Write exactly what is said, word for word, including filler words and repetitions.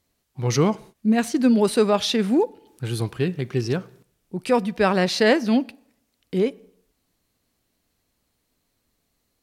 Bonjour. Merci de me recevoir chez vous. Je vous en prie, avec plaisir. Au cœur du Père-Lachaise, donc, et...